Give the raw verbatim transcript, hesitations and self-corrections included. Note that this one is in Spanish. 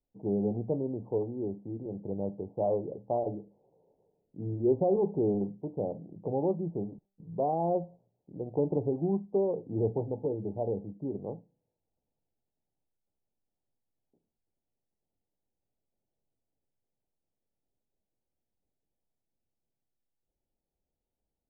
que de mí también mi hobby es ir y entrenar pesado y al fallo. Y es algo que, pucha, como vos dices, vas, le encuentras el gusto y después no puedes dejar de asistir, ¿no?